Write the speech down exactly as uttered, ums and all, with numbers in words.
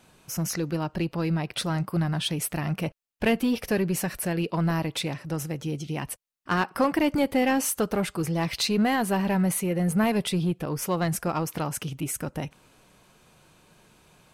som sľúbila, pripojím aj k článku na našej stránke pre tých, ktorí by sa chceli o nárečiach dozvedieť viac. A konkrétne teraz to trošku zľahčíme a zahráme si jeden z najväčších hitov slovensko-austrálskych diskoték.